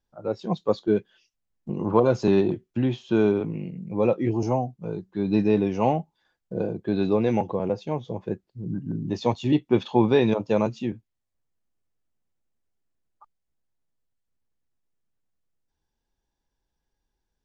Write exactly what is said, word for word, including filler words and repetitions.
à la science parce que voilà, c'est plus euh, voilà, urgent euh, que d'aider les gens euh, que de donner mon corps à la science, en fait. Les scientifiques peuvent trouver une alternative.